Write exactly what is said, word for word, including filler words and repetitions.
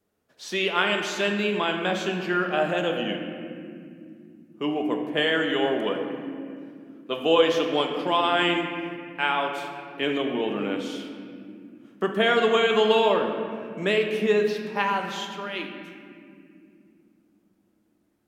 See, I am sending my messenger ahead of you, who will prepare your way. The voice of one crying out in the wilderness. Prepare the way of the Lord. Make his path straight.